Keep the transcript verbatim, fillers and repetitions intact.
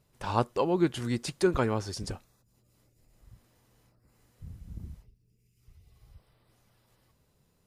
다 떠먹여 주기 직전까지 왔어 진짜.